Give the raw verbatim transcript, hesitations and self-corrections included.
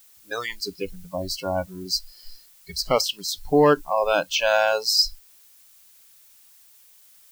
millions of different device drivers, gives customer support, all that jazz.